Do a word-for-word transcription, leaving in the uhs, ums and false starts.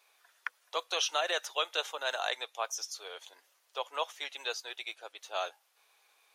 Doktor Schneider träumt davon, eine eigene Praxis zu eröffnen. Doch noch fehlt ihm das nötige Kapital.